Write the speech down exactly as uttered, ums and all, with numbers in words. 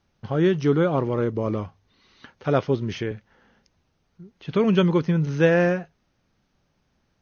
های جلوی آروارای بالا تلفظ میشه. چطور اونجا میگفتیم ز